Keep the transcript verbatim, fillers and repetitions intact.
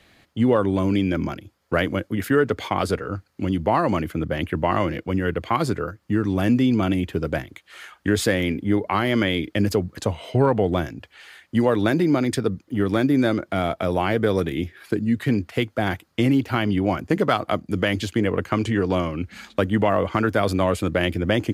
you are loaning them money, right? When, if you're a depositor, when you borrow money from the bank, you're borrowing it. When you're a depositor, you're lending money to the bank. You're saying, you, I am a, and it's a, it's a horrible lend. You are lending money to the, you're lending them uh, a liability that you can take back anytime you want. Think about uh, the bank just being able to come to your loan, like you borrow one hundred thousand dollars from the bank and the bank can